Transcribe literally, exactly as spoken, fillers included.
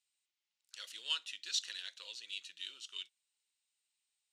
Now if you want to disconnect, all you need to do is go